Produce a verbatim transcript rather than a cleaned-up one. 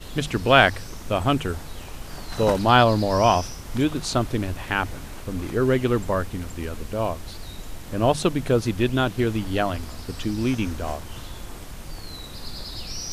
Mister Black, the hunter, though a mile or more off, knew that something had happened from the irregular barking of the other dogs, and also because he did not hear the yelling of the two leading dogs.